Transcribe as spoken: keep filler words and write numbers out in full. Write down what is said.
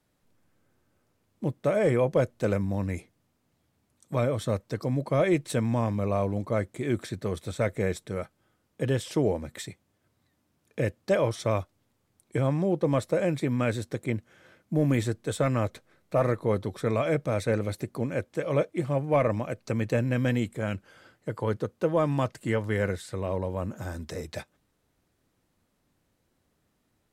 Mutta ei opettele moni. Vai osaatteko mukaan itse maamme laulun kaikki yksitoista säkeistöä edes suomeksi? Ette osaa. Ihan muutamasta ensimmäisestäkin mumisette sanat tarkoituksella epäselvästi, kun ette ole ihan varma, että miten ne menikään, ja koitatte vain matkia vieressä laulavan äänteitä.